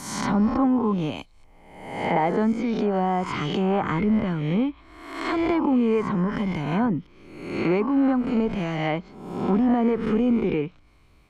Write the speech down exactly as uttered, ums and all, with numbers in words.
전통공예, 나전칠기와 자개의 아름다움을 현대공예에 접목한다면 외국 명품에 대항할 우리만의 브랜드를